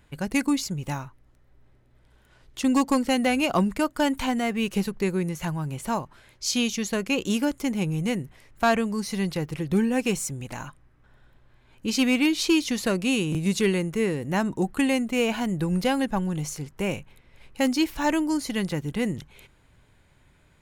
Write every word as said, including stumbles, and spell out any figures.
가 되고 있습니다. 중국 공산당의 엄격한 탄압이 계속되고 있는 상황에서 시 주석의 이 같은 행위는 파룬궁 수련자들을 놀라게 했습니다. 이십일 일 시 주석이 뉴질랜드 남 오클랜드의 한 농장을 방문했을 때 현지 파룬궁 수련자들은